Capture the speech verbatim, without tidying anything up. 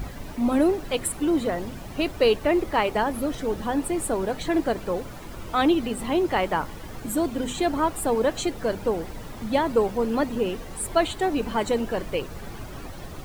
म्हणून एक्सक्लुजन हे पेटंट कायदा जो शोधांचे संरक्षण करतो आणि डिझाईन कायदा जो दृश्य भाग संरक्षित करतो या दोहोंमध्ये स्पष्ट विभाजन करते.